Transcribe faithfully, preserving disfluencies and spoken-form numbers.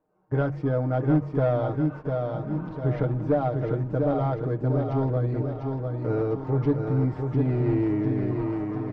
Grazie a una ditta, ditta specializzata, la ditta Balacco, e due giovani, giovani eh, progettisti